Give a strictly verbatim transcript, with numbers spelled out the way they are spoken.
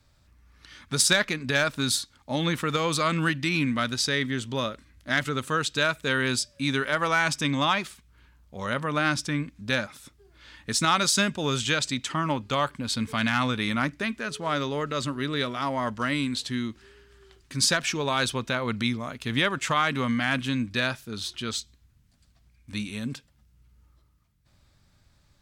The second death is only for those unredeemed by the Savior's blood. After the first death, there is either everlasting life or everlasting death. It's not as simple as just eternal darkness and finality, and I think that's why the Lord doesn't really allow our brains to conceptualize what that would be like. Have you ever tried to imagine death as just the end?